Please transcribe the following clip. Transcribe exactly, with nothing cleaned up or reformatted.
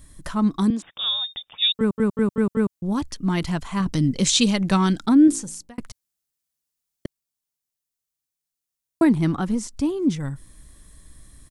come unscathed. What might have happened if she had gone unsuspected? Warn him of his danger.